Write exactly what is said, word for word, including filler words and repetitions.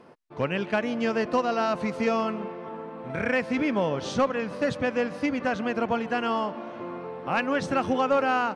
Con el cariño de toda la afición, recibimos sobre el césped del Civitas Metropolitano a nuestra jugadora